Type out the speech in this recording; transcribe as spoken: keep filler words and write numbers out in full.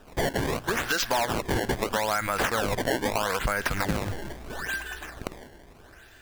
This, this boss with all I must throw horror fights on me.